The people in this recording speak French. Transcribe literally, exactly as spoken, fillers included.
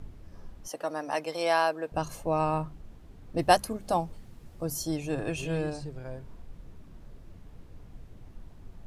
C'est quand même agréable parfois, mais pas tout le temps aussi. Je Oui, je c'est vrai.